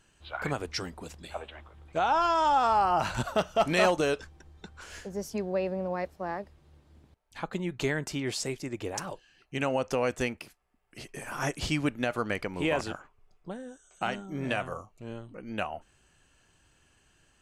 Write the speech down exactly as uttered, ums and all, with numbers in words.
Sorry. Come have a drink with me. Have a drink with me. Ah! Nailed it. Is this you waving the white flag? How can you guarantee your safety to get out? You know what, though? I think he, I, he would never make a move he on has her. A, well, I uh, never. Yeah. No.